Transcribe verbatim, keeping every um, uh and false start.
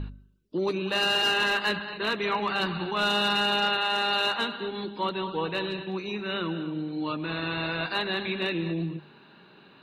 قل لا أتبع أهواءكم قد ضللت إذا وما أنا من المهتدين